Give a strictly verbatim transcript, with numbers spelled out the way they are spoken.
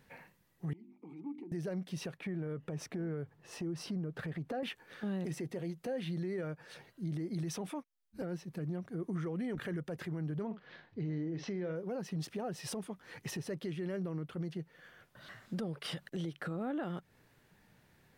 Oui, heureusement qu'il y a des âmes qui circulent parce que c'est aussi notre héritage. Ouais. Et cet héritage, il est, euh, il est, il est sans fin. Euh, c'est-à-dire qu'aujourd'hui, on crée le patrimoine de demain. Et c'est, euh, voilà, c'est une spirale, c'est sans fin. Et c'est ça qui est génial dans notre métier. Donc, l'école,